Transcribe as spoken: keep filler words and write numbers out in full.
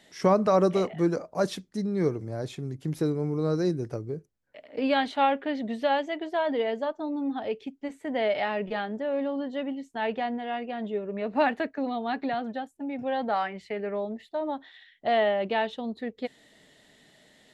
Şu anda arada böyle açıp dinliyorum ya. Şimdi kimsenin umuruna değil de tabii. E, Yani şarkı güzelse güzeldir ya. Zaten onun ha- kitlesi de ergendi. Öyle olunca bilirsin. Ergenler ergence yorum yapar takılmamak lazım. Justin Bieber'a da aynı şeyler olmuştu ama e, gerçi onu Türkiye